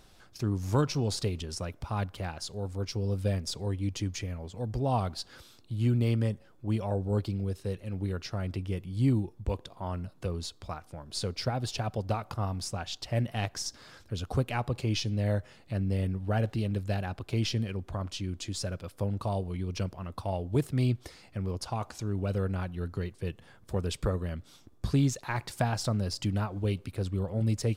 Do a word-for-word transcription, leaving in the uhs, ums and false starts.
through virtual stages like podcasts or virtual events or YouTube channels or blogs. You name it, we are working with it, and we are trying to get you booked on those platforms. So travis chappell dot com slash ten X. There's a quick application there, and then right at the end of that application, it'll prompt you to set up a phone call where you'll jump on a call with me, and we'll talk through whether or not you're a great fit for this program. Please act fast on this. Do not wait, because we are only taking